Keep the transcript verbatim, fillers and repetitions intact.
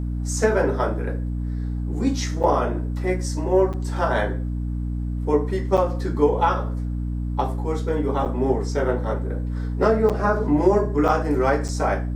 seven hundred. Which one takes more time for people to go out? Of course, when you have more, seven hundred. Now you have more blood in right side.